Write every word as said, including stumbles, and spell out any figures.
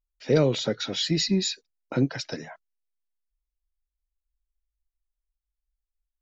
Fer els exercicis en castellà.